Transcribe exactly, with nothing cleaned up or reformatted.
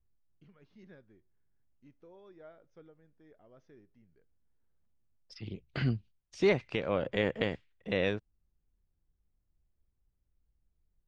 Imagínate. Y todo ya solamente a base de Tinder. Sí. Sí, es que o- eh, eh, es